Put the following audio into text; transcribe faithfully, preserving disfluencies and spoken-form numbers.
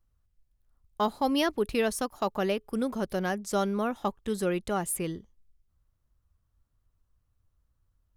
অসমীয়া পুথিৰচকসকলে কোনো ঘটনাত জন্মৰ শকটো জড়িত আছিল